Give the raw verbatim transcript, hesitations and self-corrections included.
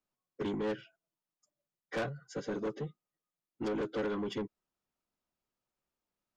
Primer K sacerdote no le otorga mucha importancia.